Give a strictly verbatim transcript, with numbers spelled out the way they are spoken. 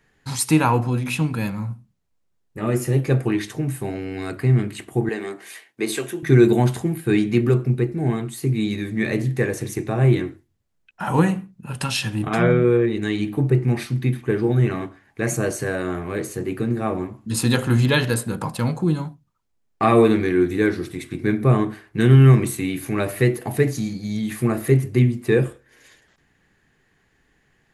booster la reproduction quand même, hein. Ah ouais, c'est vrai que là, pour les Schtroumpfs, on a quand même un petit problème, hein. Mais surtout que le grand Schtroumpf, euh, il débloque complètement, hein. Tu sais qu'il est devenu addict à la salle, c'est pareil, hein. Ah ouais? Attends, je savais Ah pas. ouais, ouais, ouais, non, il est complètement shooté toute la journée, là, hein. Là, ça, ça, ouais, ça déconne grave, hein. Mais ça veut dire que le village, là, ça doit partir en couille, non? Ah ouais, non, mais le village, je t'explique même pas, hein. Non, non, non, mais c'est, ils font la fête. En fait, ils, ils font la fête dès huit heures.